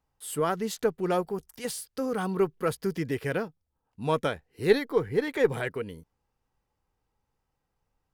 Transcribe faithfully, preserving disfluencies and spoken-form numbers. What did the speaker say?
स्वादिष्ट पुलाउको त्यस्तो राम्रो प्रस्तुति देखेर म त हेरेको हेरेकै भएको नि।